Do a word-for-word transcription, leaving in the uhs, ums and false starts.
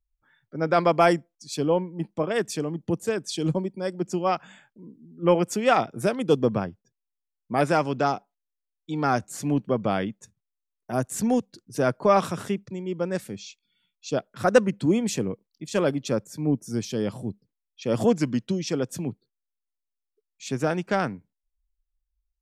בן אדם בבית שלא מתפרץ, שלא מתפוצץ, שלא מתנהג בצורה לא רצויה. זה מידות בבית. מה זה עבודה עם העצמות בבית? העצמות זה הכוח הכי פנימי בנפש. שאחד הביטויים שלו, אי אפשר להגיד שעצמות זה שייכות. שייכות זה ביטוי של עצמות. שזה אני כאן.